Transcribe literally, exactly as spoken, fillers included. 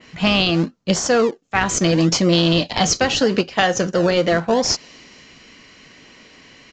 pain is so fascinating to me, especially because of the way their whole